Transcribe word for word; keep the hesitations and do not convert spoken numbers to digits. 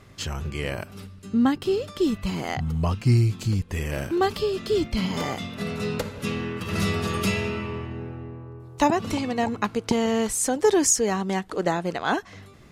චාංගය මගේ ගීතය මගේ ගීතය මගේ ගීතය. තවත් එහෙමනම් අපිට සොඳුරුස්සු යාමයක් උදා වෙනවා.